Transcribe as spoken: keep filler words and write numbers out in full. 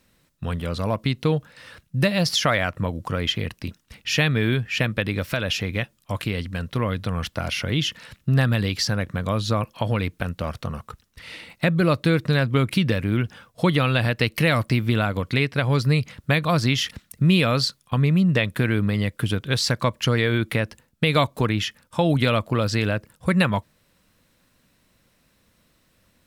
mondja az alapító, de ezt saját magukra is érti. Sem ő, sem pedig a felesége, aki egyben tulajdonos társa is, nem elégszenek meg azzal, ahol éppen tartanak. Ebből a történetből kiderül, hogyan lehet egy kreatív világot létrehozni, meg az is, mi az, ami minden körülmények között összekapcsolja őket, még akkor is, ha úgy alakul az élet, hogy nem a